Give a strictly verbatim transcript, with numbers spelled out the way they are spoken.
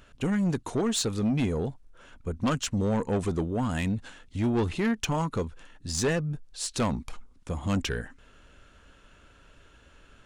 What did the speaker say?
during the course of the meal, but much more over the wine, you will hear talk of Zeb Stump, the hunter.